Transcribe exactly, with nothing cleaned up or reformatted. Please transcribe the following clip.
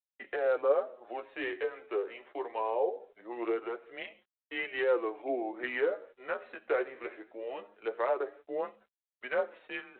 ela, você, أنت informal هو الرسمي. اللي يلا هو هي نفس التعريف رح يكون، الأفعال رح تكون بنفس